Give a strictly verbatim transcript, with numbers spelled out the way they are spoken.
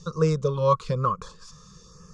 Unfortunately, the law cannot.